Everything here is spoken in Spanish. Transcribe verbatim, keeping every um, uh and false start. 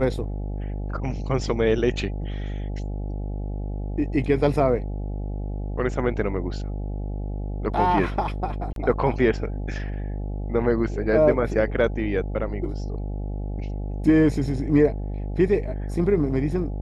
Eso. Como consomé de leche. ¿Y, y qué tal sabe? Honestamente no me gusta. Lo confieso. Ah. Lo confieso. No me gusta. Ya es demasiada creatividad para mi gusto. Sí, sí, sí, sí. Mira, fíjate, siempre me, me dicen